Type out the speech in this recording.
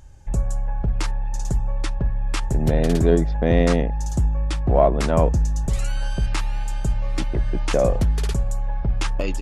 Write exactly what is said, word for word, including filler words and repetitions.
The man Zerx fan, walling out. He gets the dub.